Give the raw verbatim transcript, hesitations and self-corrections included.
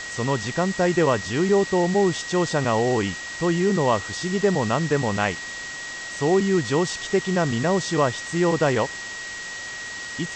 その時間帯では重要と思う視聴者が多いというのは不思議でも何でもない。そういう常識的な見直しは必要だよ。